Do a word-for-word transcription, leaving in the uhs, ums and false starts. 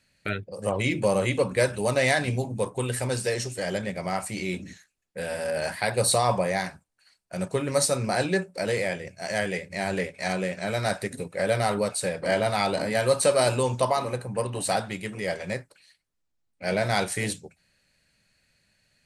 فعلا. رهيبه رهيبه بجد، وانا يعني مجبر كل خمس دقايق اشوف اعلان يا جماعه في ايه. آه حاجه صعبه يعني. انا كل مثلا ما اقلب الاقي اعلان اعلان اعلان اعلان اعلان على التيك توك، اعلان على الواتساب، اعلان على يعني الواتساب قال لهم طبعا، ولكن برضو ساعات بيجيب لي اعلانات، اعلان على الفيسبوك.